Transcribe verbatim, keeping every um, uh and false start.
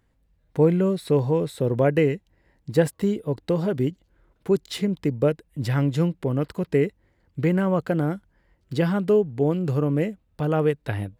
ᱯᱳᱭᱞᱳ ᱥᱚᱦᱚᱥᱚᱨᱵᱟᱰᱮ ᱡᱟᱹᱥᱛᱤ ᱚᱠᱛᱚ ᱦᱟᱹᱵᱤᱡ ᱯᱩᱪᱷᱤᱢ ᱛᱤᱵᱵᱚᱛ ঝাংঝᱩᱝ ᱯᱚᱱᱚᱛ ᱠᱚᱛᱮ ᱵᱮᱱᱟᱣ ᱟᱠᱟᱱᱟ, ᱡᱟᱦᱟᱸ ᱫᱚ ᱵᱚᱱ ᱫᱷᱚᱨᱚᱢᱮ ᱯᱟᱞᱟᱣ ᱮᱫ ᱛᱟᱦᱮᱸᱫ ᱾